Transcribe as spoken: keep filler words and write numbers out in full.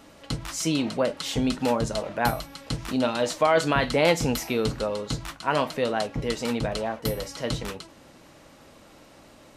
see what Shameik Moore is all about. You know, as far as my dancing skills goes, I don't feel like there's anybody out there that's touching me.